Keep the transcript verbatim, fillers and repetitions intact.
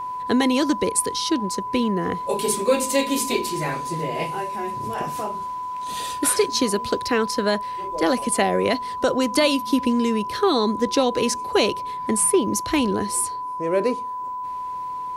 and many other bits that shouldn't have been there. OK, so we're going to take his stitches out today. OK, might have fun. The stitches are plucked out of a delicate area, but with Dave keeping Louis calm, the job is quick and seems painless. You ready?